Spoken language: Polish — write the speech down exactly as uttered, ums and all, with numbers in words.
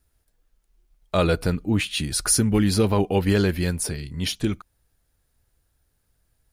Ale ten uścisk symbolizował o wiele więcej niż tylko